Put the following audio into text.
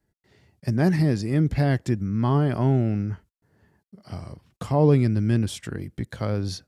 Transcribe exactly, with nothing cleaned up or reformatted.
And that has impacted my own uh, calling in the ministry, because